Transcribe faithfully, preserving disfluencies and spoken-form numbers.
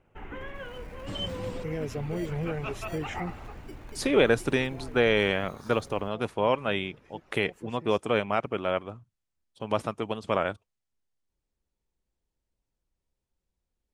muy, muy grande station. Sí, ver streams de, de los torneos de Fortnite y o que uno que otro de Marvel, la verdad. Son bastante buenos para ver.